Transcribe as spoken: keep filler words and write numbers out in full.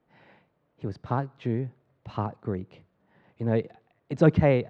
He was part Jew, part Greek. You know, it's okay